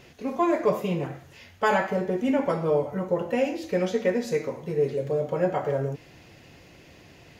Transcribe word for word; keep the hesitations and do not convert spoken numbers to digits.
Truco de cocina. Para que el pepino cuando lo cortéis, que no se quede seco. Diréis, le puedo poner papel aluminio.